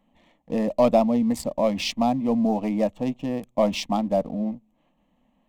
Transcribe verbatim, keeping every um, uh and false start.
آدمایی مثل آیشمن یا موقعیتایی که آیشمن در اون